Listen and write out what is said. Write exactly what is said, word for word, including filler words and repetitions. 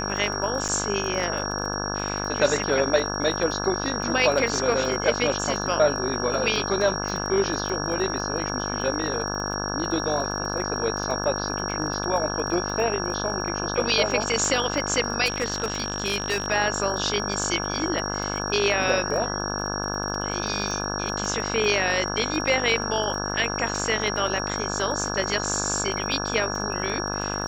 Vraiment, c'est... Euh, c'est avec euh, Mike, Michael Scofield, je Michael crois, Scofield, le, le personnage principal. Oui, voilà. Oui. Je connais un petit peu, j'ai survolé, mais c'est vrai que je me suis jamais euh, mis dedans à fond. C'est vrai que ça doit être sympa. C'est toute une histoire entre deux frères, il me semble, ou quelque chose comme oui, ça. Oui, effectivement. C'est, en fait, c'est Michael Scofield qui est de base en génie civil. Et... Euh, Il, qui se fait euh, délibérément incarcérer dans la prison, c'est-à-dire c'est lui qui a voulu